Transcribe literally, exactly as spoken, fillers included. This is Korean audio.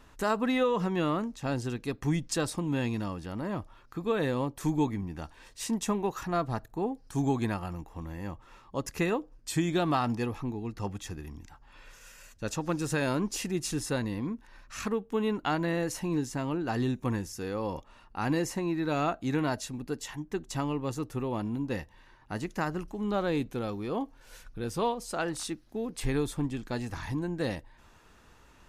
따브리오 하면 자연스럽게 V자 손 모양이 나오잖아요. 그거예요. 두 곡입니다. 신청곡 하나 받고 두 곡이 나가는 코너예요. 어떻게 해요? 저희가 마음대로 한 곡을 더 붙여드립니다. 자, 첫 번째 사연 칠이칠사 님. 하루뿐인 아내 생일상을 날릴 뻔했어요. 아내 생일이라 이른 아침부터 잔뜩 장을 봐서 들어왔는데 아직 다들 꿈나라에 있더라고요. 그래서 쌀 씻고 재료 손질까지 다 했는데